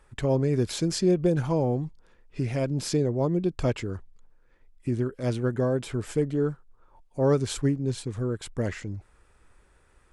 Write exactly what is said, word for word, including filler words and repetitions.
He told me that since he had been home, he hadn't seen a woman to touch her, either as regards her figure or the sweetness of her expression.